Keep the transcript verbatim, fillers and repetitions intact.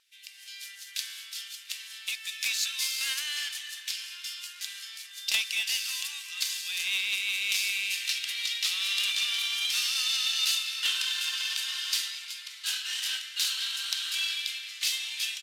It can be so fine, taking it all away.